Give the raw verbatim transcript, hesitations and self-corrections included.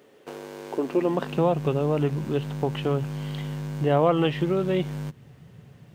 کنټرول مخکې ورکړو دا ولې بیرته خوږ شوی د اول نه شروع دی